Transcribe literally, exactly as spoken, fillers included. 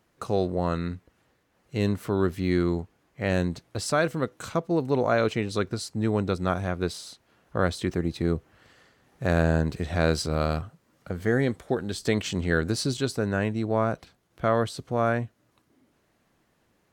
one in for review. And aside from a couple of little I O changes, like this new one does not have this R S two thirty-two. And it has a, a very important distinction here. This is just a ninety watt power supply.